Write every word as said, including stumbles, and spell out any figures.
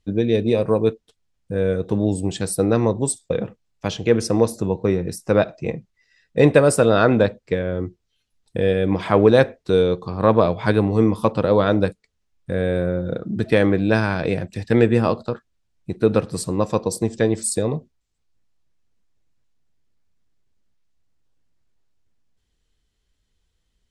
البليه دي قربت آه، تبوظ، مش هستناها ما تبوظ تغيرها. فعشان كده بيسموها استباقيه، استبقت يعني. انت مثلا عندك آه، آه، محولات آه، كهرباء او حاجه مهمه خطر قوي عندك، آه، بتعمل لها يعني بتهتم بيها اكتر، تقدر تصنفها تصنيف تاني في الصيانه؟